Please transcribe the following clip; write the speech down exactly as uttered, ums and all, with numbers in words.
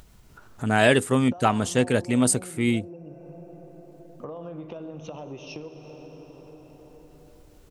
انا عارف رامي بتاع طبعا مشاكل، هتلاقيه ماسك رامي فيه. بيكلم رامي بيكلم صاحب الشغل.